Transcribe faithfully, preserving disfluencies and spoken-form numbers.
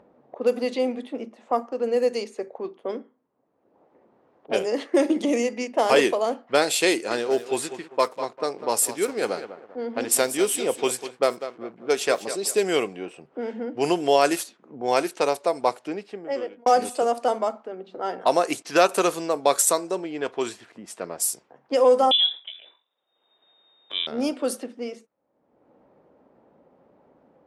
Kurabileceğin bütün ittifakları neredeyse kurdun. Evet. Hani geriye bir tane Hayır, falan. Ben şey hani o pozitif bakmaktan bahsediyorum ya ben. Hı hı. Hani sen diyorsun ya pozitif ben böyle şey yapmasını istemiyorum diyorsun. Hı hı. Bunu muhalif muhalif taraftan baktığın için mi böyle? Evet, muhalif taraftan baktığım için aynen. Ama iktidar tarafından baksan da mı yine pozitifliği istemezsin? Ya oradan ha. Niye pozitifliği